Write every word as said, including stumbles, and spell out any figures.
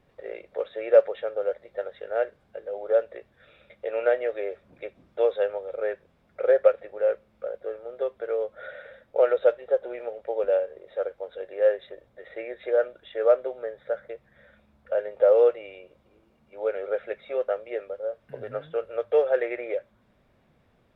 eh, por seguir apoyando al artista nacional, al laburante, en un año que, que todos sabemos que es re, re particular para todo el mundo, pero bueno, los artistas tuvimos un poco la, esa responsabilidad de, de seguir llegando, llevando un mensaje alentador y, y, y bueno, y reflexivo también, ¿verdad? Porque uh-huh. no, no todo es alegría.